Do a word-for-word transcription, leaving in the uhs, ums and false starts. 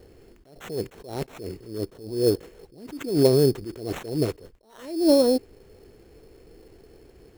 excellent traction in your career. When did you learn to become a filmmaker? I learned